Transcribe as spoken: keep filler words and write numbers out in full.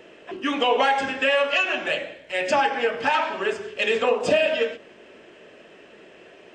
You can go right to the damn internet and type in papyrus, and it's going to tell you